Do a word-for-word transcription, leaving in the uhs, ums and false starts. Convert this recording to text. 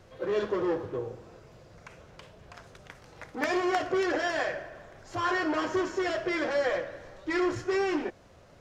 Rail को रोक दो। मेरी अपील है, सारे मासिक से अपील है कि उस दिन